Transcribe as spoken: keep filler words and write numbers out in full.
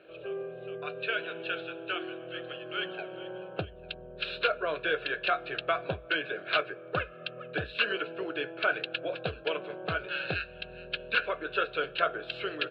I tell you, test the damage big when you know it. Step round there for your captain, Batman, blaze, let him have it. They see me in the field, they panic, watch them run up and vanish. Dip up your chest, turn cabbage, swing with